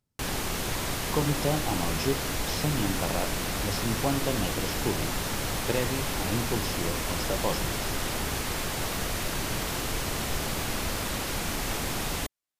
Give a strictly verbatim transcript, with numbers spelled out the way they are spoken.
Compta amb el jug semienterrat de cinquanta metres cúbics, previ a la impulsió als depòsits.